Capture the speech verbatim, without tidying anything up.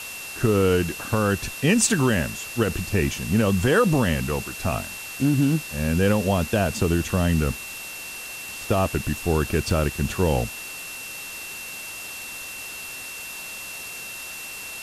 could hurt Instagram's reputation, you know, their brand over time. Mm-hmm. And they don't want that, so they're trying to stop it before it gets out of control.